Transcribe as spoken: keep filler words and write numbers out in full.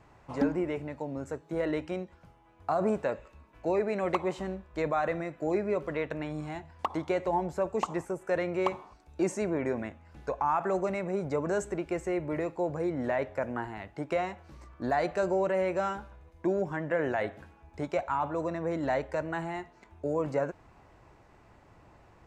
जल्दी देखने को मिल सकती है, लेकिन अभी तक कोई भी नोटिफिकेशन के बारे में कोई भी अपडेट नहीं है। ठीक है, तो हम सब कुछ डिस्कस करेंगे इसी वीडियो में। तो आप लोगों ने भाई ज़बरदस्त तरीके से वीडियो को भाई लाइक करना है। ठीक है, लाइक का गोल रहेगा दो सौ लाइक। ठीक है, आप लोगों ने भाई लाइक करना है और ज़्यादा